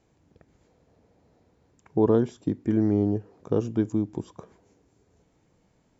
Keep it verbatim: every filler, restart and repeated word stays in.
уральские пельмени каждый выпуск